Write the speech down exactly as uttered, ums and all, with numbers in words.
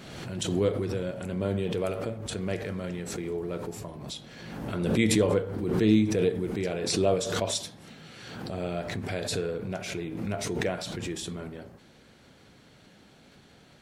and to work with a, an ammonia developer to make ammonia for your local farmers. And the beauty of it would be that it would be at its lowest cost uh, compared to naturally natural gas-produced ammonia.